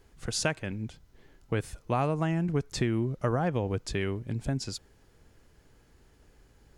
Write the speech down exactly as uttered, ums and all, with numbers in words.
for second, with La La Land with two, Arrival with two, and Fences.